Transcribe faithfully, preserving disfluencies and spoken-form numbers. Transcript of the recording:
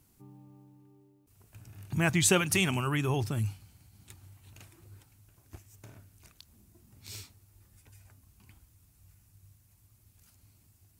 Matthew seventeen, I'm going to read the whole thing.